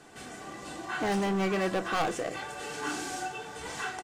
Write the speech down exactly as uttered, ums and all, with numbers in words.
and then you're going to deposit.